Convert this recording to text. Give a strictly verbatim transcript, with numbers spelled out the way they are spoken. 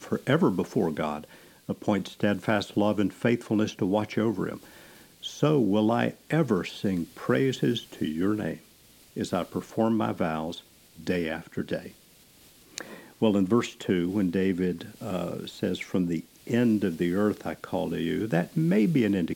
forever before God. Appoint steadfast love and faithfulness to watch over him. So will I ever sing praises to your name as I perform my vows day after day. Well, in verse two, when David uh, says, from the end of the earth I call to you, that may be an indication